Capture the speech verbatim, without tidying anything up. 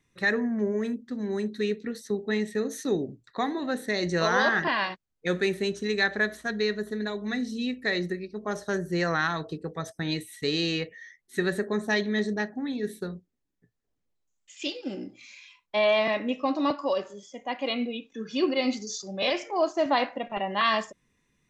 Quero muito, muito ir para o sul, conhecer o sul. Como você é de lá, Opa! eu pensei em te ligar para saber, você me dar algumas dicas do que que eu posso fazer lá, o que que eu posso conhecer, se você consegue me ajudar com isso. Sim. É, me conta uma coisa, você está querendo ir para o Rio Grande do Sul mesmo ou você vai para Paraná?